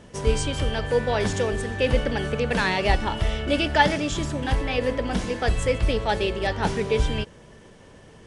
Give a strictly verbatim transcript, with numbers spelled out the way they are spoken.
ऋषि सुनक को Boris Johnson के वित्त मंत्री बनाया गया था, लेकिन कल ऋषि सुनक ने वित्त मंत्री पद से इस्तीफा दे दिया था। ब्रिटिश